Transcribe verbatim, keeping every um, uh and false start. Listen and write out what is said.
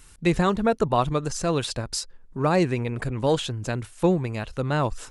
They found him at the bottom of the cellar steps, writhing in convulsions and foaming at the mouth.